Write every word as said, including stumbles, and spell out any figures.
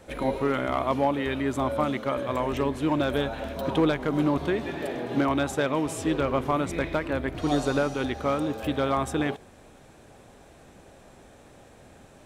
puis qu'on peut avoir les, les enfants à l'école. Alors aujourd'hui, on avait plutôt la communauté, mais on essaiera aussi de refaire le spectacle avec tous les élèves de l'école et puis de lancer l'information.